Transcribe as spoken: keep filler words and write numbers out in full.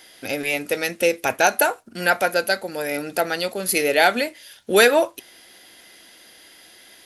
Evidentemente patata, una patata como de un tamaño considerable, huevo